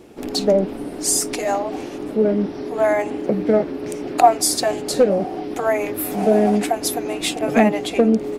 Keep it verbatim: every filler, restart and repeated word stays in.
skill, learn, constant, brave, transformation of energy,